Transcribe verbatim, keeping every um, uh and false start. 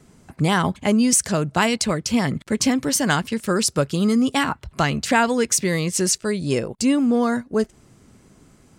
now and use code Viator ten for ten percent off your first booking in the app. Find travel experiences for you. Do more with